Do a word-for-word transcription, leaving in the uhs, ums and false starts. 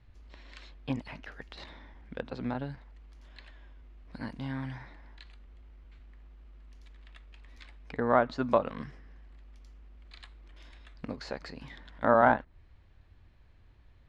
inaccurate, but it doesn't matter. Put that down. Go right to the bottom. Looks sexy. Alright.